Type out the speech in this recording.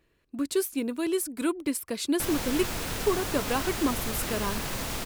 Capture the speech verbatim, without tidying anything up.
بہٕ چھس ینہٕ وٲلس گروپ ڈسکشنس متعلق تھوڑا گھبراہٹ محسوس کران۔